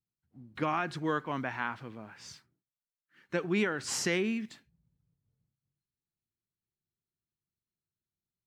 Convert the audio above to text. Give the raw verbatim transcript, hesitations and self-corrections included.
God's work on behalf of us. That we are saved